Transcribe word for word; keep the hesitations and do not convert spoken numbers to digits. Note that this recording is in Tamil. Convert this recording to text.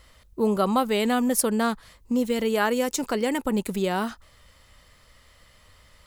உங்கம்மா வேணாம்னு சொன்னா நீ வேற யாரையாச்சும் கல்யாணம் பண்ணிக்குவியா?